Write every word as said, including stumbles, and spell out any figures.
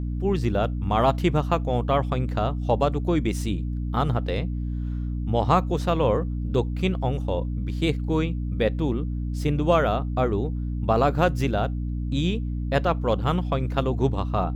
যোধপুৰ জিলাত মাৰাঠী ভাষা কওঁতাৰ সংখ্যা সবাতোকৈ বেছি, আনহাতে মহাকোশালৰ দক্ষিণ অংশ, বিশেষকৈ বেতুল, চিন্দৱাৰা আৰু বালাঘাট জিলাত ই এটা প্ৰধান সংখ্যালঘু ভাষা।